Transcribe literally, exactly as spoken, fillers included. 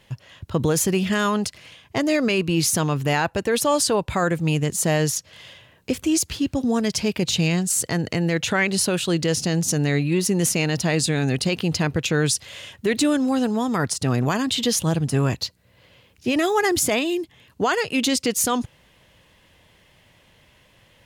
publicity hound. And there may be some of that, but there's also a part of me that says, if these people want to take a chance and, and they're trying to socially distance and they're using the sanitizer and they're taking temperatures, they're doing more than Walmart's doing. Why don't you just let them do it? You know what I'm saying? Why don't you just at some